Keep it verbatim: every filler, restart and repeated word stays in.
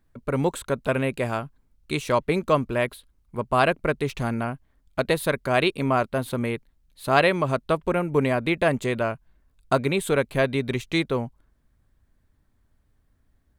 ਪ੍ਰਮੁੱਖ ਸਕੱਤਰ ਨੇ ਕਿਹਾ ਕਿ ਸ਼ਾਪਿੰਗ ਕੰਪਲੈਕਸ, ਵਪਾਰਕ ਪ੍ਰਤਿਸ਼ਠਾਨਾਂ ਅਤੇ ਸਰਕਾਰੀ ਇਮਾਰਤਾਂ ਸਮੇਤ ਸਾਰੇ ਮਹੱਤਵਪੂਰਨ ਬੁਨਿਆਦੀ ਢਾਂਚੇ ਦਾ ਅਗਨੀ ਸੁਰੱਖਿਆ ਦੀ ਦ੍ਰਿਸ਼ਟੀ ਤੋਂ